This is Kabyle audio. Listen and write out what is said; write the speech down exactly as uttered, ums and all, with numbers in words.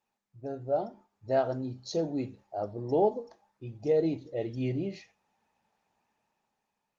Baba daɣen yettawi-d abelluḍ, yeggar-it ar yirij.